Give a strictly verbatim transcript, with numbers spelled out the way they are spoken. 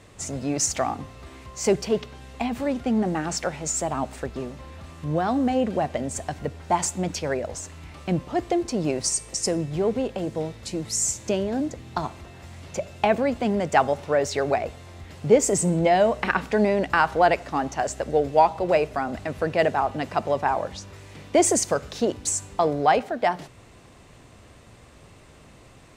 It's you strong. So take everything the master has set out for you, well-made weapons of the best materials, and put them to use so you'll be able to stand up to everything the devil throws your way. This is no afternoon athletic contest that we'll walk away from and forget about in a couple of hours. This is for keeps, a life or death